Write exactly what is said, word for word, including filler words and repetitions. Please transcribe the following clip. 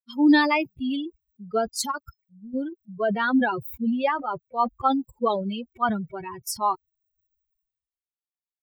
पाहुनालाई तिल, गच्छक, गुर, बदाम र फुलिया वा पपकर्न खुवाउने परम्परा छ।